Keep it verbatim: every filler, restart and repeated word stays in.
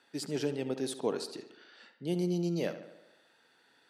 Ты снижением этой скорости. Не-не-не-не-не.